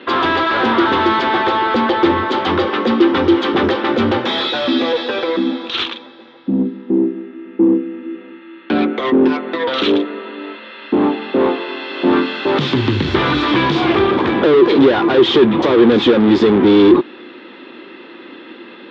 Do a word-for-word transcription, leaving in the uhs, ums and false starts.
Oh, yeah, I should probably mention I'm using the